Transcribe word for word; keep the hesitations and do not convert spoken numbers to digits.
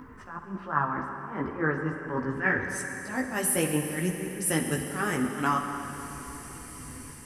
Stopping flowers, and irresistible desserts. Start by saving thirty-three percent with Prime on all